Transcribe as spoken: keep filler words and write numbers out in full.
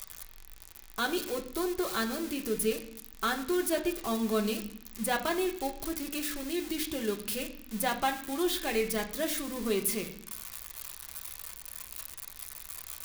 আমি অত্যন্ত আনন্দিত যে আন্তর্জাতিক অঙ্গনে জাপানের পক্ষ থেকে সুনির্দিষ্ট লক্ষ্যে জাপান পুরস্কারের যাত্রা শুরু হয়েছে।